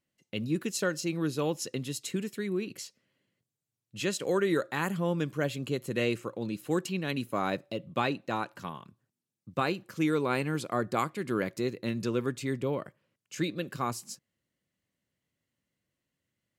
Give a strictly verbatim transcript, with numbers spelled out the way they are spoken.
and you could start seeing results in just two to three weeks. Just order your at-home impression kit today for only fourteen ninety-five dollars at Byte dot com. Byte clear liners are doctor-directed and delivered to your door. Treatment costs